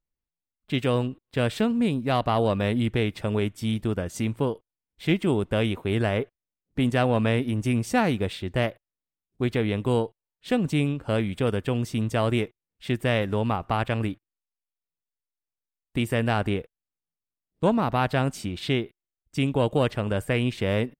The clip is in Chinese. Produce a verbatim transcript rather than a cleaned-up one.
至终，这生命要把我们预备成为基督的心腹，使主得以回来，并将我们引进下一个时代。为这缘故，圣经和宇宙的中心焦点是在罗马八章里。第三大点，罗马八章启示，经过过程的三一神